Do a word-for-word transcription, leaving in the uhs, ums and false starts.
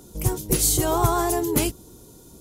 Be sure to make